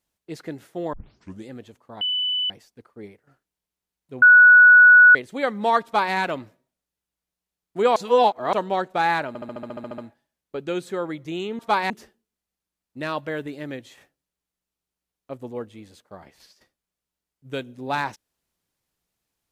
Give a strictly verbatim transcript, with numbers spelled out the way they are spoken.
is conformed to the image of Christ, the Creator. The greatest. We are marked by Adam. We all are marked by Adam. But those who are redeemed by Adam now bear the image of the Lord Jesus Christ, the last